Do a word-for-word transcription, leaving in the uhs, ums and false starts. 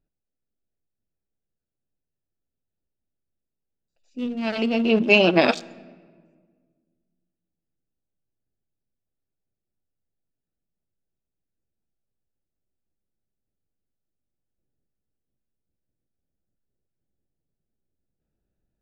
Sí, marica, qué pena.